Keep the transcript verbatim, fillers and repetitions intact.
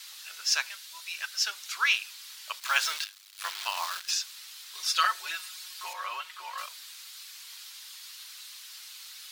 And the second will be episode three, A Present from Mars. We'll start with Goro and Goro.